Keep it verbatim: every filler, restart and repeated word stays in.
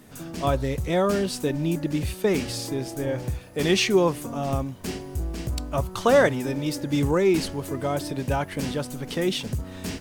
Are there errors that need to be faced? Is there an issue of um, of clarity that needs to be raised with regards to the doctrine of justification?